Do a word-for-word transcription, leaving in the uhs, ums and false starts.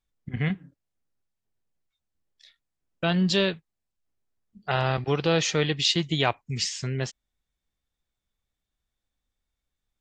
Hı hı. Bence e, burada şöyle bir şey de yapmışsın.